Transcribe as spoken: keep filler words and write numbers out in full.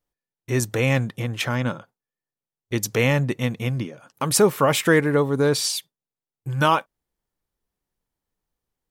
is banned in China. It's banned in India. I'm so frustrated over this. Not